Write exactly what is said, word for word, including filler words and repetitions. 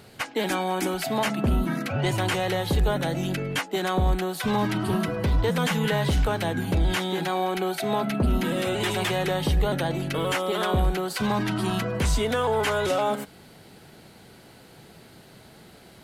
Then I want no small picking. There's some girl that she got daddy. Then I want no small picking. There's some Julia she got daddy. Then I want no small picking. There's some girl that she got daddy. Then I want no small picking. She know my love.